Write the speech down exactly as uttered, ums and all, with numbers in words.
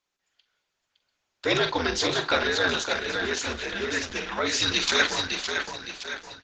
Pena comenzó su carrera en las categorías inferiores del Racing de Ferrol.